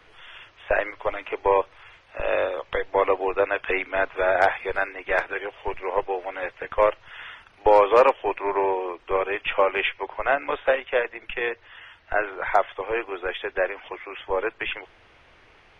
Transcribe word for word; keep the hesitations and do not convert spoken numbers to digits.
سعی میکنن که با بالا بردن قیمت و احیانا نگهداری خودروها به عنوان احتکار بازار خودرو رو داره چالش بکنن. ما سعی کردیم که از هفته‌های گذشته در این خصوص وارد بشیم.